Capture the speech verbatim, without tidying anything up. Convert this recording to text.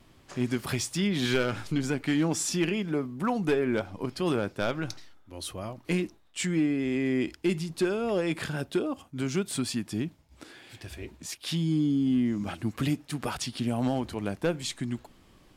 Et de prestige, nous accueillons Cyril Blondel autour de la table. Bonsoir. Et tu es éditeur et créateur de jeux de société. Tout à fait. Ce qui bah, nous plaît tout particulièrement autour de la table, puisque nous